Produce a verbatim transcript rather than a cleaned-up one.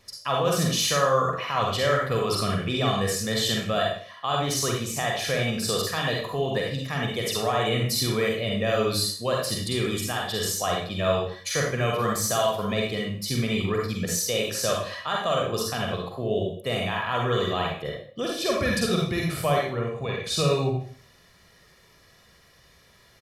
I wasn't sure how Jericho was going to be on this mission, but obviously he's had training, so it's kind of cool that he kind of gets right into it and knows what to do. He's not just like, you know, tripping over himself or making too many rookie mistakes. So I thought it was kind of a cool thing. I, I really liked it. Let's jump into the big fight real quick. So